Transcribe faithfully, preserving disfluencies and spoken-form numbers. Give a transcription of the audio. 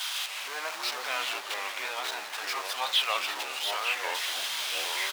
بينك وشكل عجبتني كده مثلا انت شفت ماتش الارجنتين والسعودية